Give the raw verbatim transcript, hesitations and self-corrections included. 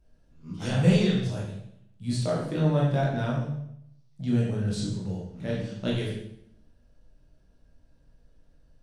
I made it. It's like, you start feeling like that now, you ain't winning a Super Bowl, okay? Like if